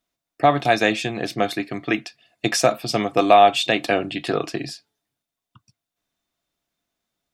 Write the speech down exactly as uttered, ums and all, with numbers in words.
Privatization is mostly complete, except for some of the large state-owned utilities.